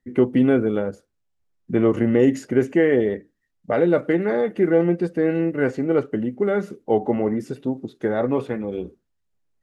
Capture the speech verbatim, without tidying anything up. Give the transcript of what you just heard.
¿Qué opinas de las, de los remakes? ¿Crees que vale la pena que realmente estén rehaciendo las películas? O como dices tú, pues quedarnos en el,